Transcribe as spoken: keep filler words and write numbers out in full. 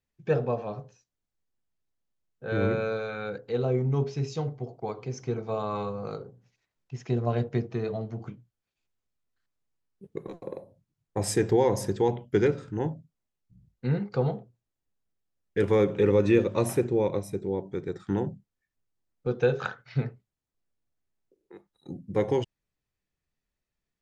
hyper bavarde. Oui. Euh, elle a une obsession. Pourquoi? Qu'est-ce qu'elle va, qu'est-ce qu'elle va répéter en boucle? Ah, c'est toi, c'est toi peut-être, non? Hmm, comment? Elle va, elle va dire assieds-toi, assieds-toi peut-être, non? Peut-être. D'accord,